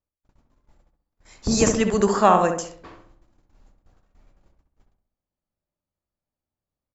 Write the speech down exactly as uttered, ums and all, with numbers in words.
Если буду хавать.